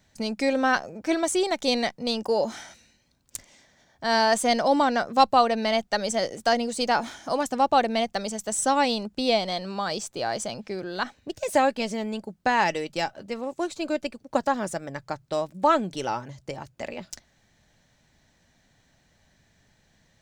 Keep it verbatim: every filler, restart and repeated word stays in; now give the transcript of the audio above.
Niin kyllä mä, kyllä mä siinäkin niinku, ää, sen oman vapauden menettämisen, tai niinku siitä omasta vapauden menettämisestä sain pienen maistiaisen kyllä. Miten sä oikein sinne niinku päädyit? Ja voiko niinku jotenkin kuka tahansa mennä katsoa vankilaan teatteria?